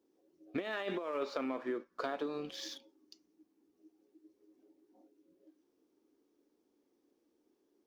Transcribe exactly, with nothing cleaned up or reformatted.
May I borrow some of your cartoons?